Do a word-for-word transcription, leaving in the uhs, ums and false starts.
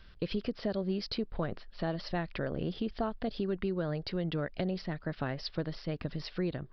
If he could settle these two points satisfactorily, he thought that he would be willing to endure any sacrifice for the sake of his freedom.